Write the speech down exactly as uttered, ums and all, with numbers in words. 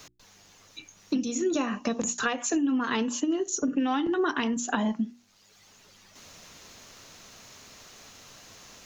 In diesem Jahr gab es dreizehn Nummer eins Singles und neun Nummer eins Alben.